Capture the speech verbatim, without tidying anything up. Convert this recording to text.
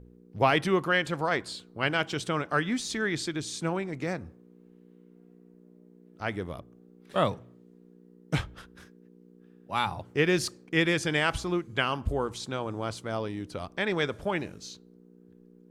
Why do a grant of rights? Why not just own it? Are you serious? It is snowing again. I give up. Oh. Wow. It is it is an absolute downpour of snow in West Valley, Utah. Anyway, the point is,